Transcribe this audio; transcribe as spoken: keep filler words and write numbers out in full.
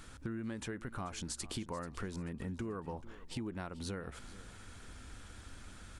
The rudimentary precautions to keep our imprisonment endurable he would not observe.